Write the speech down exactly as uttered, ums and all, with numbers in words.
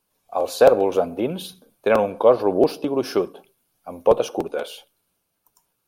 Els cérvols andins tenen un cos robust i gruixut, amb potes curtes.